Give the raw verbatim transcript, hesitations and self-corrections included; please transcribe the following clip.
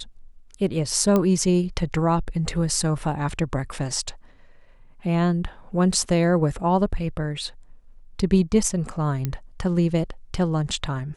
It is so easy to drop into a sofa after breakfast, and once there with all the papers, to be disinclined to leave it till lunchtime.